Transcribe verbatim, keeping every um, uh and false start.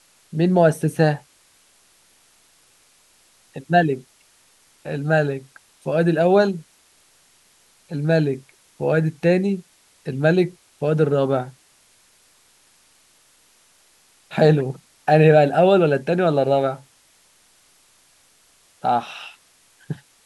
مين مؤسسها؟ الملك. الملك فؤاد الأول. الملك فؤاد الثاني. الملك فؤاد الرابع. حلو. أنا بقى الأول ولا الثاني ولا الرابع؟ صح.